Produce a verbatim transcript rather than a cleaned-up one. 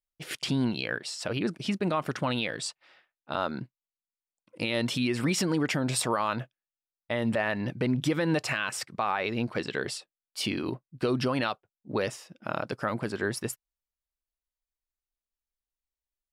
fifteen years. So he was, he's been gone for twenty years. Um, and he has recently returned to Sauron and then been given the task by the Inquisitors to go join up with uh, the Crow Inquisitors. This